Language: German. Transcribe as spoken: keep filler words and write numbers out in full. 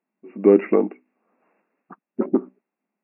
Bist du Deutschland?